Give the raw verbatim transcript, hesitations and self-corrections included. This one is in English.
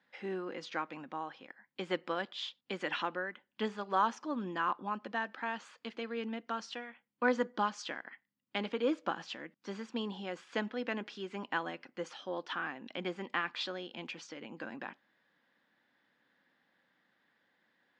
Who is dropping the ball here? Is it Butch? Is it Hubbard? Does the law school not want the bad press if they readmit Buster? Or is it Buster? And if it is Buster, does this mean he has simply been appeasing Alec this whole time and isn't actually interested in going back?